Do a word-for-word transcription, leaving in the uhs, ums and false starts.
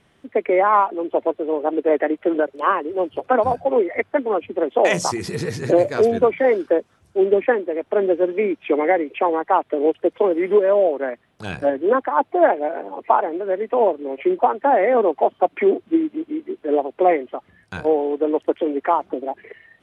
che ha, non so, forse sono cambiate le tariffe invernali, non so, però lui è sempre una cifra esosa. Eh sì, sì, sì, sì, eh, un docente un docente che prende servizio, magari c'ha una cattedra, uno spezzone di due ore eh. Eh, di una cattedra, eh, fare andata e ritorno cinquanta euro costa più di, di, di, della supplenza eh. o dello spezzone di cattedra.